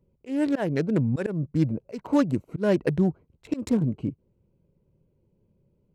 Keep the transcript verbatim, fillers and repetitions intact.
Airline ꯑꯗꯨꯅ ꯃꯔꯝ ꯄꯤꯗꯨꯅ ꯑꯩꯈꯣꯏꯒꯤ ꯐ꯭ꯂꯥꯏꯠ ꯑꯗꯨ ꯊꯦꯡꯊꯍꯟꯈꯤ꯫